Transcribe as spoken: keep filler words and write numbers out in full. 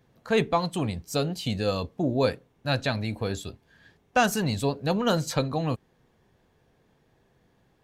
可以帮助你整体的部位那降低亏损。但是你说能不能成功的